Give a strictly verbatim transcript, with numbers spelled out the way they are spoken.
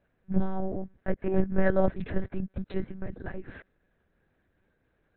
Wow, I think I've met a lot of interesting teachers in my life.